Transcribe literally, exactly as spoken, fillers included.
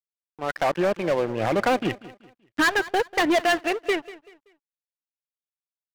Mal Kapi Ottlinger bei mir. Hallo Kapi. Hallo Christian, ja, da sind wir.